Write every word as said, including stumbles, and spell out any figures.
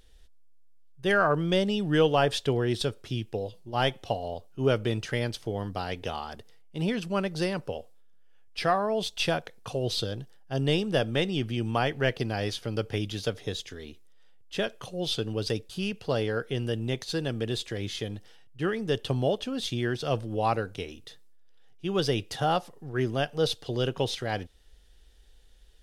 There are many real-life stories of people like Paul who have been transformed by God, and here's one example. Charles Chuck Colson, a name that many of you might recognize from the pages of history. Chuck Colson was a key player in the Nixon administration during the tumultuous years of Watergate. He was a tough, relentless political strategist.